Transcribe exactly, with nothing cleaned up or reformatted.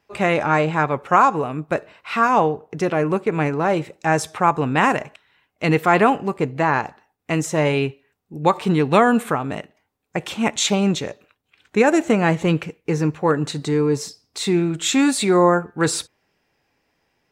okay, I have a problem, but how did I look at my life as problematic? And if I don't look at that and say, what can you learn from it? I can't change it. The other thing I think is important to do is to choose your response.